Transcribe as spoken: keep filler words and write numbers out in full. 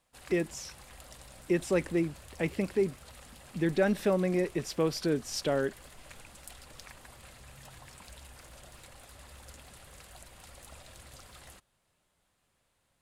it's it's like they I think they they're done filming it. It's supposed to start